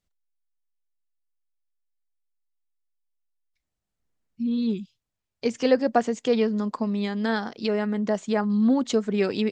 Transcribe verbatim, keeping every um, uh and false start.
Sí. Es que lo que pasa es que ellos no comían nada y obviamente hacía mucho frío y